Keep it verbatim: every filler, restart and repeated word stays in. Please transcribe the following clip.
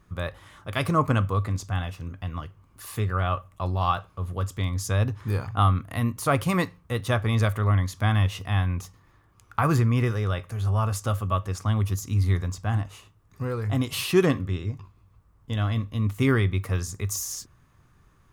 But like I can open a book in Spanish and, and like figure out a lot of what's being said. Yeah. Um. And so I came at, at Japanese after learning Spanish, and I was immediately like, there's a lot of stuff about this language that's easier than Spanish. Really? And it shouldn't be, you know, in, in theory, because it's